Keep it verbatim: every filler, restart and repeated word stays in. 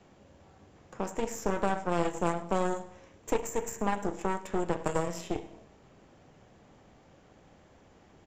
Caustic soda, for example, takes six months to flow through the balance sheet.